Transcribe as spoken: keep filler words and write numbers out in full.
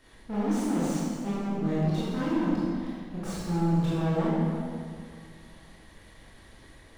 Where is this, and where did you find it? Exclaimed Joella.